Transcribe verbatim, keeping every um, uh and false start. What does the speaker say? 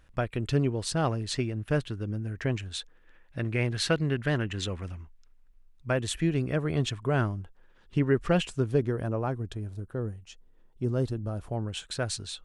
By continual sallies he infested them in their trenches, and gained sudden advantages over them. By disputing every inch of ground, he repressed the vigor and alacrity of their courage, elated by former successes.